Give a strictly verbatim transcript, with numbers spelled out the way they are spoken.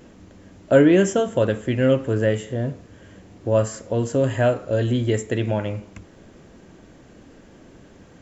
a rehearsal for the funeral procession was also held early yesterday morning